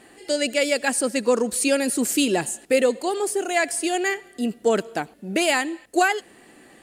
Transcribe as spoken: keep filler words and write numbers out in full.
de que haya casos de corrupción en sus filas, pero cómo se reacciona importa. Vean cuál